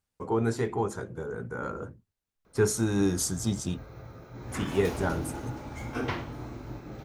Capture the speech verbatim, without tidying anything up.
过那些过程的人的，就是实际体体验这样子。